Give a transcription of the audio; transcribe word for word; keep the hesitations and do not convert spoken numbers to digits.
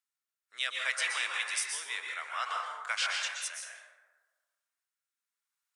Необходимое предисловие к роману «Кошачий царь».